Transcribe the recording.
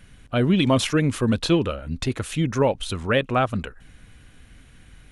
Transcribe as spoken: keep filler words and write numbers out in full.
I really must ring for Matilda and take a few drops of red lavender.